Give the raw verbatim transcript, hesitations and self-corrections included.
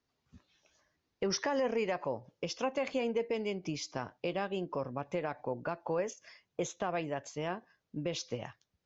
Euskal Herrirako estrategia independentista eraginkor baterako gakoez eztabaidatzea, bestea.